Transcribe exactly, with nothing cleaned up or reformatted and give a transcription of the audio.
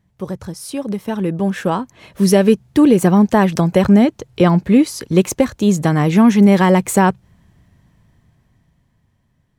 Pour être sûr de faire le bon choix, vous avez tous les avantages d'Internet et en plus l'expertise d'un agent général A X A P.